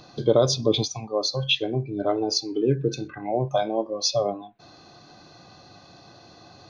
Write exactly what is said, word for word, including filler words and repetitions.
Избираться большинством голосов членов Генеральной Ассамблеи путем прямого тайного голосования.